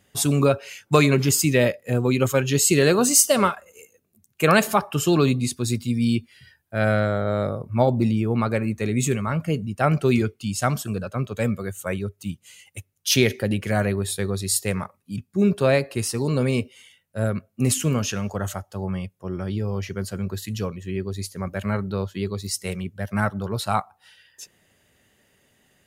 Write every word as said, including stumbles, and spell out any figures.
Samsung vogliono gestire, eh, vogliono far gestire l'ecosistema, che non è fatto solo di dispositivi eh, mobili o magari di televisione, ma anche di tanto IoT. Samsung è da tanto tempo che fa IoT e cerca di creare questo ecosistema. Il punto è che secondo me eh, nessuno ce l'ha ancora fatta come Apple. Io ci pensavo in questi giorni sugli ecosistemi, Bernardo sugli ecosistemi, Bernardo lo sa.